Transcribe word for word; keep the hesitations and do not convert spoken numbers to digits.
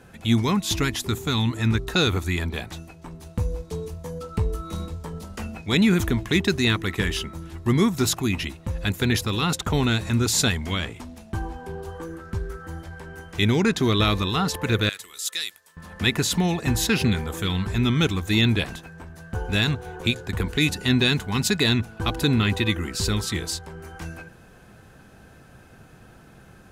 you won't stretch the film in the curve of the indent. When you have completed the application, remove the squeegee and finish the last corner in the same way. In order to allow the last bit of air to escape, make a small incision in the film in the middle of the indent. Then heat the complete indent once again up to ninety degrees Celsius.